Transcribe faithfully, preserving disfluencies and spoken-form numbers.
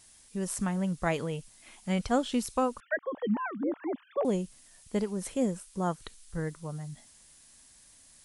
He was smiling brightly, and until she spoke fully that it was his loved bird woman.